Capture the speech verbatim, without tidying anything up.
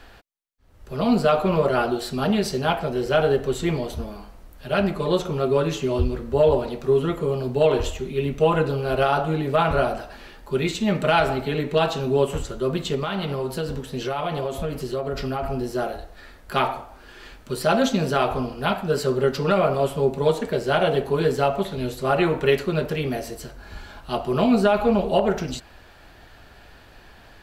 Po novom zakonu o radu smanjuje se naknada zarade po svim osnovama. Radnik odlaskom na godišnji odmor, bolovanje prouzrokovano bolešću ili povredom na radu ili van rada, korišćenjem praznika ili plaćenog odsustva dobit će manje novca zbog snižavanja osnovice za obračun naknade zarade. Kako? Po sadašnjem zakonu naknada se obračunava na osnovu proseka zarade koju je zaposleni ostvario u prethodna tri meseca, a po novom zakonu obračun će